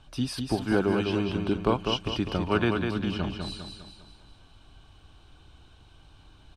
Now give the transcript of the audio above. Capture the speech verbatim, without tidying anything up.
Tis, pourvu à l'origine de deux porches, était un relais de diligence.